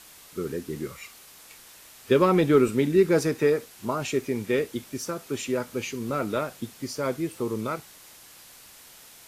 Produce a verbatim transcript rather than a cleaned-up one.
böyle geliyor. Devam ediyoruz. Milli Gazete manşetinde iktisat dışı yaklaşımlarla iktisadi sorunlar